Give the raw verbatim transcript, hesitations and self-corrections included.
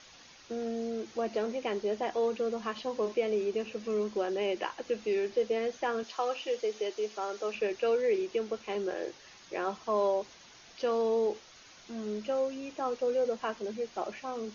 嗯，我整体感觉在欧洲的话，生活便利一定是不如国内的。就比如这边像超市这些地方，都是周日一定不开门，然后周，嗯，周一到周六的话，可能是早上